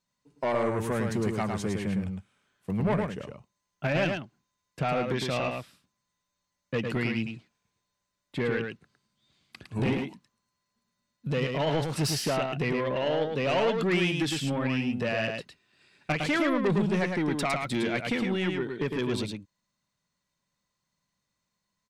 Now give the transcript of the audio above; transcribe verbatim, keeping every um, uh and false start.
are referring to a conversation from the morning show. I am. Tyler Bischoff, Ed Grady, Jared. They, they all decided, they were all, they all agreed this morning that, I can't remember who the heck they were talking to. I can't remember if it was a